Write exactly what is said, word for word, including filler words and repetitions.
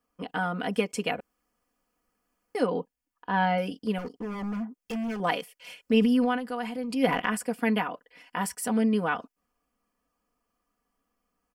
um, a get together. Uh, you know, in, in your life, maybe you want to go ahead and do that. Ask a friend out, ask someone new out.